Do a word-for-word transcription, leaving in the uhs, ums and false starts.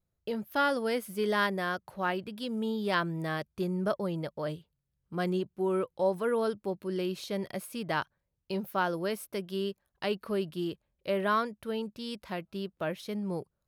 Imphal west ꯖꯤꯂꯥꯅ ꯈ꯭ꯋꯥꯏꯗꯒꯤ ꯃꯤ ꯌꯥꯝꯅ ꯇꯤꯟꯕ ꯑꯣꯏꯅ ꯑꯣꯏ, ꯃꯅꯤꯄꯨꯔ ꯑꯣꯕꯔꯑꯣꯜ ꯄꯣꯄꯨꯂꯦꯁꯟ ꯑꯁꯤꯗ ꯏꯝꯐꯥꯜ ꯋꯦꯁꯇꯒꯤ ꯑꯩꯈꯣꯏꯒꯤ ꯑꯦꯔꯥꯎꯟ ꯇ꯭ꯋꯦꯟꯇꯤ ꯊꯥꯔꯇꯤ ꯄꯔꯁꯦꯟꯃꯨꯛ